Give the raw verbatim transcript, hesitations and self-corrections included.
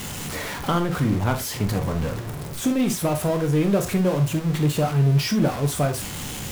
Arne Kühlhafs Hintergründe. Zunächst war vorgesehen, dass Kinder und Jugendliche einen Schülerausweis